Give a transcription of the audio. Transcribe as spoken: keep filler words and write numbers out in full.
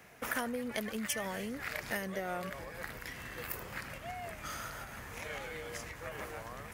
Coming and enjoying, and um,